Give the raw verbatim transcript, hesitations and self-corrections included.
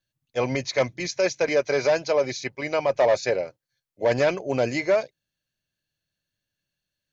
El migcampista estaria tres anys a la disciplina matalassera, guanyant una Lliga